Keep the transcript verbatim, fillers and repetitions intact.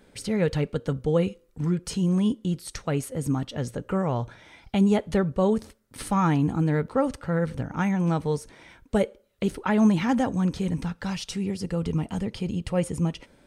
stereotype, but the boy routinely eats twice as much as the girl. And yet they're both fine on their growth curve, their iron levels. But if I only had that one kid and thought, gosh, two years ago, did my other kid eat twice as much?